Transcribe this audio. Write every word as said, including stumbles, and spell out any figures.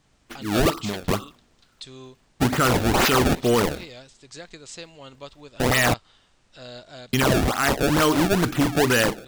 You want more. To because we're so spoiled. Yeah, it's exactly the same one, but with yeah. another. Uh, uh, you know, I know even the people that